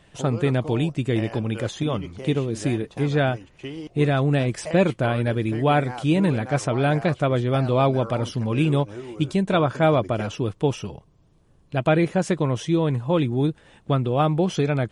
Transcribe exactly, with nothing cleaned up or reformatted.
su antena política y de comunicación. Quiero decir, ella era una experta en averiguar quién en la Casa Blanca estaba llevando agua para su molino y quién trabajaba para su esposo. La pareja se conoció en Hollywood cuando ambos eran actores